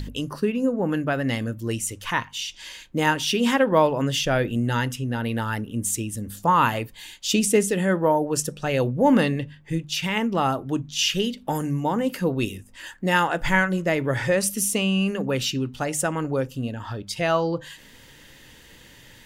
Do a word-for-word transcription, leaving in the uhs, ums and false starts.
including a woman by the name of Lisa Cash. Now, she had a role on the show in nineteen ninety-nine in season five. She says that her role was to play a woman who Chandler would cheat on Monica with. Now, apparently they rehearsed the scene where she would play someone working in a hotel.